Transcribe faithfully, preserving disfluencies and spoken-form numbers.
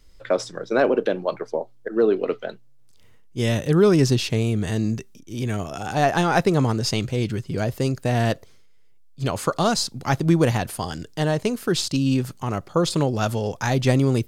customers, and that would have been wonderful. It really would have been. Yeah, it really is a shame. And, you know, I, I think I'm on the same page with you. I think that, you know, for us, I think we would have had fun. And I think for Steve, on a personal level, I genuinely